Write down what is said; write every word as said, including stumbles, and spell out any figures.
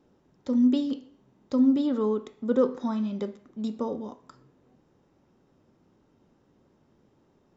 Thong Bee Thong Bee Road Bedok Point and Depot Walk